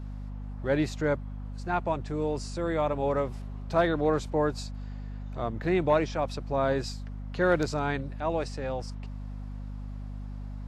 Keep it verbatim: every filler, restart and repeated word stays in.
Ready Strip, Snap-on Tools, Surrey Automotive, Tiger Motorsports, um, Canadian Body Shop Supplies, Cara Design, Alloy Sales,